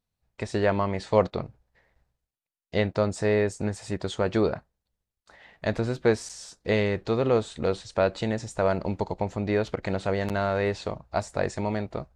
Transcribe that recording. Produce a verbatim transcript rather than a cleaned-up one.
que se llama Miss Fortune. Entonces necesito su ayuda. Entonces, pues eh, todos los, los espadachines estaban un poco confundidos porque no sabían nada de eso hasta ese momento.